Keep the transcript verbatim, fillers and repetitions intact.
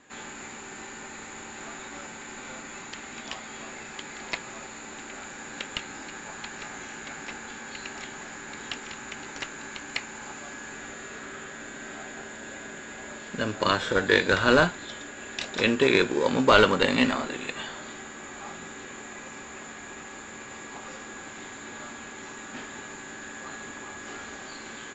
දැන් පාස්වර්ඩ් එක ගහලා එන්ටර් ගෙවුවම බලමු දැන් එනවද කියලා.